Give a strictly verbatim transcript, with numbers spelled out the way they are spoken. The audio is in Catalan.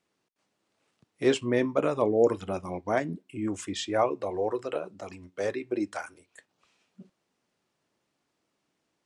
És membre de l'Orde del Bany i oficial de l'Orde de l'Imperi Britànic.